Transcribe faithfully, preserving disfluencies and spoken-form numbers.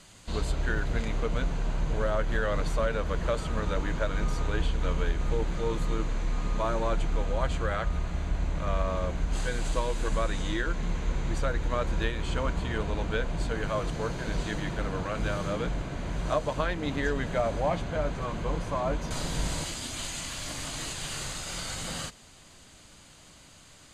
With Superior Cleaning Equipment, we're out here on a site of a customer that we've had an installation of a full closed loop biological wash rack. Uh, it's been installed for about a year. We decided to come out today to show it to you a little bit, show you how it's working, and give you kind of a rundown of it. Out behind me here, we've got wash pads on both sides.